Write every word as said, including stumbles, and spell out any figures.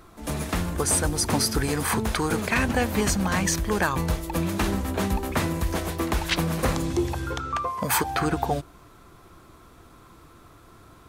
Possamos construir um futuro cada vez mais plural. Um futuro com